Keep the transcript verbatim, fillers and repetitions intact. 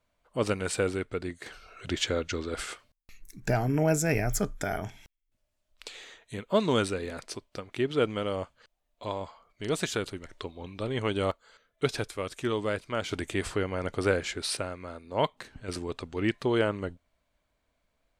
A zeneszerző pedig Richard Joseph. Te annó ezzel játszottál? Én annó ezzel játszottam. Képzeld, mert a, a még azt is lehet, hogy meg tudom mondani, hogy a ötszázhetvenhat kilobájt második évfolyamának az első számának, ez volt a borítóján, meg